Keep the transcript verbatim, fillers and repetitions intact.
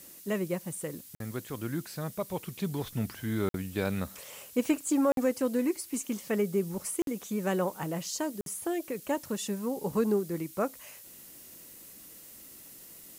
la Vega Facel. Une voiture de luxe, hein, pas pour toutes les bourses non plus, euh, Yann. Effectivement, une voiture de luxe puisqu'il fallait débourser l'équivalent à l'achat de cinq quatre chevaux Renault de l'époque.